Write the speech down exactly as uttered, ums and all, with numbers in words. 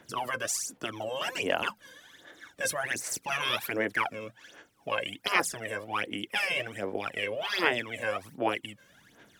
over this, the millennia, this word has split off, and we've gotten Y E S, and we have Y E A, and we have Y A Y, and we have Y E